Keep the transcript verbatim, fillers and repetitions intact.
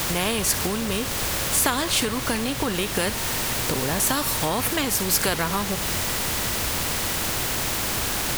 नए स्कूल में साल शुरू करने को लेकर थोड़ा सा खौफ महसूस कर रहा हूँ।